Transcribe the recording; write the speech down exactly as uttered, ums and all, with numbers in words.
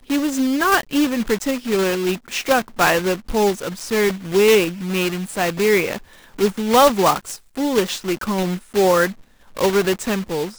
He was not even particularly struck by the Pole's absurd wig made in Siberia, with love locks foolishly combed forward over the temples,